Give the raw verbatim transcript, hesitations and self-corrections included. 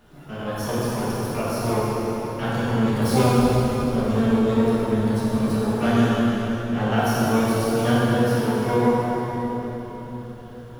Sales por este espacio Alta Comunicación, también a los medios de comunicación que nos acompañan, a las y los estudiantes, sobre todo.